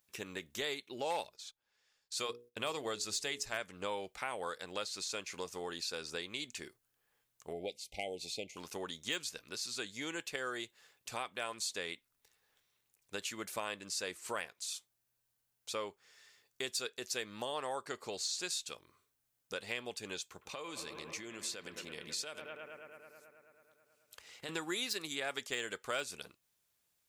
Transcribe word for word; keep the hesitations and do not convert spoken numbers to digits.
can negate laws. So, in other words, the states have no power unless the central authority says they need to, or what powers the central authority gives them. This is a unitary, top-down state that you would find in, say, France. So, it's a it's a monarchical system that Hamilton is proposing in June of seventeen eighty-seven. And the reason he advocated a president